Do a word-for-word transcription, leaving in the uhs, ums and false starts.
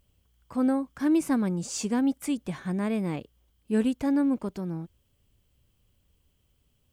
この神様にしがみついて離れない、より頼むことの